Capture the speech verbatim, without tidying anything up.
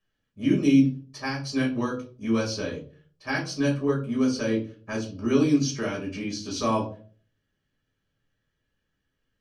You need Tax Network U S A. Tax Network U S A has brilliant strategies to solve